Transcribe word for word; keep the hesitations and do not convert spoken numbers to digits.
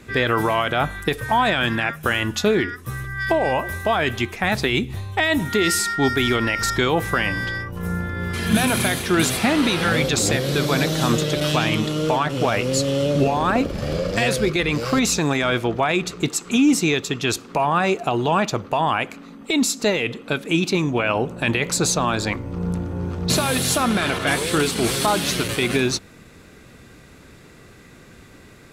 Better rider if I own that brand too. Or buy a Ducati and this will be your next girlfriend. Manufacturers can be very deceptive when it comes to claimed bike weights. Why? As we get increasingly overweight, it's easier to just buy a lighter bike instead of eating well and exercising. So some manufacturers will fudge the figures